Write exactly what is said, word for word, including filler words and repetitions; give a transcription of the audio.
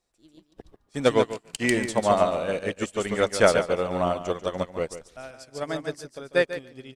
Sindaco, chi insomma è, è giusto ringraziare per una giornata come questa? Eh, sicuramente il settore tecnico,